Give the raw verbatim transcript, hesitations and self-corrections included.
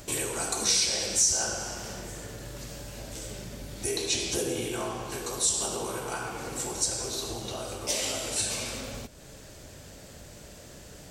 è una coscienza del cittadino, del consumatore, ma forse a questo punto anche per la persona.